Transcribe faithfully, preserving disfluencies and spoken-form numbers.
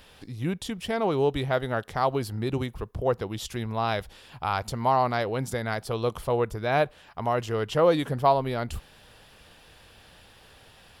YouTube channel, we will be having our Cowboys midweek report that we stream live uh, tomorrow night, Wednesday night, so look forward to that. I'm Arjo Ochoa. You can follow me on Twitter